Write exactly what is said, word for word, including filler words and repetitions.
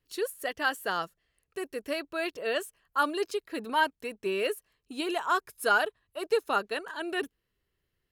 چھُ سٮ۪ٹھاہ صاف تہٕ تتھے پٲٹھۍ ٲس عملہٕ چہِ خدمات تہِ تیز ییٚلہ اکھ ژر اتفاقن انٛدر۔